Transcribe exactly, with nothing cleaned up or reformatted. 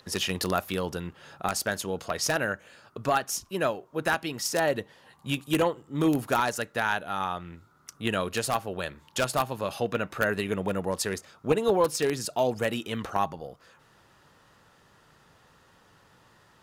transitioning to left field, and uh, Spencer will play center. But, you know, with that being said, you, you don't move guys like that, um, you know, just off a whim, just off of a hope and a prayer that you're going to win a World Series. Winning a World Series is already improbable.